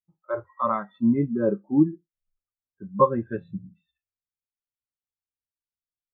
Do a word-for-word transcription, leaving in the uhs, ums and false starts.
ar tqerɛet-nni n larkul tebbeɣ ifassen-is.